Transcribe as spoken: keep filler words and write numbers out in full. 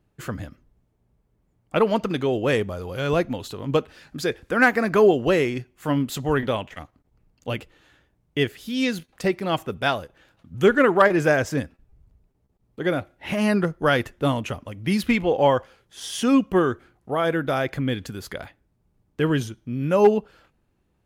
from him. I don't want them to go away, by the way. I like most of them, but I'm saying they're not going to go away from supporting Donald Trump. Like, if he is taken off the ballot, they're going to write his ass in. They're going to hand write Donald Trump. Like, these people are super ride or die committed to this guy. There is no